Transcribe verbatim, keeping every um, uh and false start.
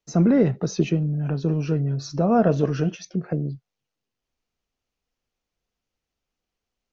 Ассамблея, посвященная разоружению, создала разоруженческий механизм.